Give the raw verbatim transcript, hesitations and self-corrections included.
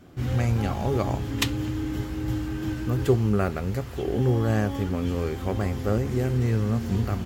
mang nhỏ gọn. Nói chung là đẳng cấp của Nura thì mọi người khỏi bàn tới, giá niêu nó cũng tầm